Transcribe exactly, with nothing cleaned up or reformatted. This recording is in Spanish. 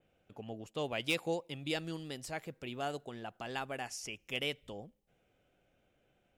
como Gustavo Vallejo, envíame un mensaje privado con la palabra secreto